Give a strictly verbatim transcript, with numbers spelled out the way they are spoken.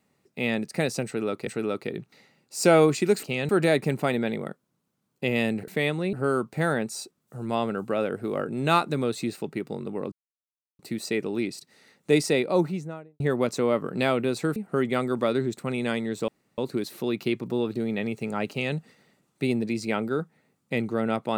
and it's kind of centrally located. located. So she looks can. Her dad can find him anywhere. And her family, her parents, her mom and her brother, who are not the most useful people in the world, to say the least, they say, oh, he's not in here whatsoever. Now, does her her younger brother, who's twenty-nine years old, who is fully capable of doing anything I can, being that he's younger and grown up on